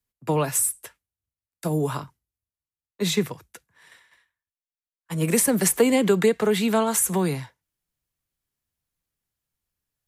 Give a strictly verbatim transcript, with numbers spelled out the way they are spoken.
bolest, touha, život. A někdy jsem ve stejné době prožívala svoje.